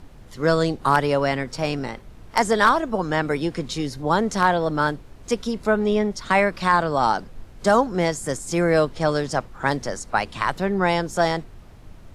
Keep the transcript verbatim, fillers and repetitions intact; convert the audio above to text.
Thrilling audio entertainment. As an Audible member, you can choose one title a month to keep from the entire catalog. Don't miss The Serial Killer's Apprentice by Katherine Ramsland